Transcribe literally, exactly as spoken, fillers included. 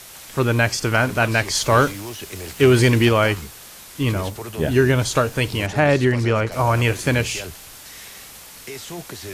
for the next event, that next start, it was going to be like, you know, yeah. you're going to start thinking ahead. You're going to be like, oh, I need to finish